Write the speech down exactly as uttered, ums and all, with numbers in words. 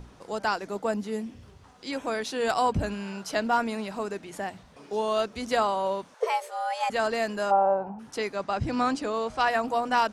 我打了个冠军，一会儿是 Open 前八名以后的比赛。我比较佩服叶教练的这个把乒乓球发扬光大。